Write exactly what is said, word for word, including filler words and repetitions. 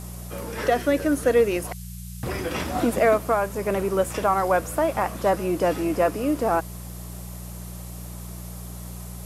Definitely consider these. These arrow frogs are going to be listed on our website at w w w dot